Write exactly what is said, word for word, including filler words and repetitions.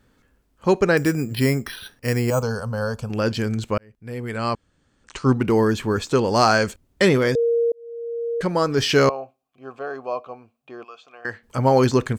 Hoping I didn't jinx any other American legends by naming off troubadours who are still alive. Anyways, come on the show. You're very welcome, dear listener. I'm always looking